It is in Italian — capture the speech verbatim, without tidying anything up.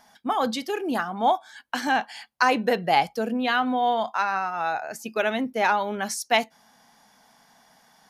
Ma oggi torniamo a ai bebè, torniamo a sicuramente a un aspetto